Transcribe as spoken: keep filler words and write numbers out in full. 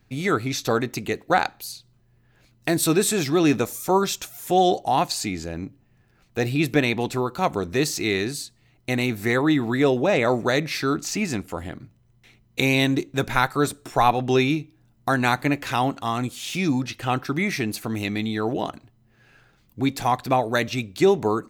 year, he started to get reps. And so this is really the first full offseason that he's been able to recover. This is, in a very real way, a redshirt season for him. And the Packers probably are not going to count on huge contributions from him in year one. We talked about Reggie Gilbert